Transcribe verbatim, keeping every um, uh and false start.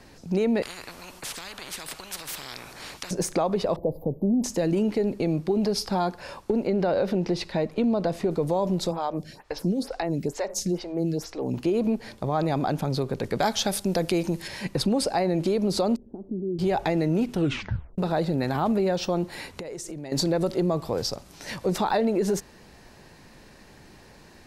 nehme, schreibe ich auf unsere Fahnen. Das ist, glaube ich, auch das Verdienst der Linken im Bundestag und in der Öffentlichkeit, immer dafür geworben zu haben, es muss einen gesetzlichen Mindestlohn geben. Da waren ja am Anfang sogar die Gewerkschaften dagegen. Es muss einen geben, sonst hatten wir hier einen Niedrigbereich, und den haben wir ja schon, der ist immens und der wird immer größer. Und vor allen Dingen ist es